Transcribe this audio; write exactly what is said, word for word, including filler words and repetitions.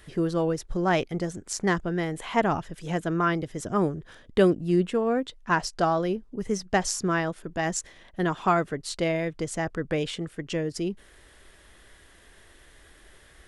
who is always polite and doesn't snap a man's head off if he has a mind of his own. Don't you, George? Asked Dolly, with his best smile for Bess and a Harvard stare of disapprobation for Josie.